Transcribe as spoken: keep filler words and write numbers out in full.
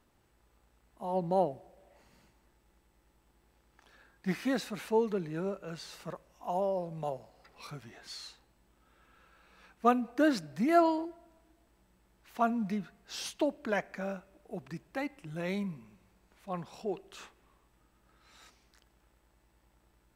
Almal. Die geesvervulde lewe is vir almal gewees. Want dis deel van die stopplekke op die tydlyn van God.